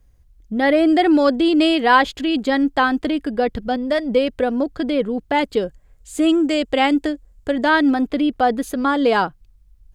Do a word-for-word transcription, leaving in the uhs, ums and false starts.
नरेंद्र मोदी ने राश्ट्री जनतांत्रिक गठबंधन दे प्रमुख दे रूपै च सिंह दे परैंत्त प्रधानमंत्री पद सम्हालेआ।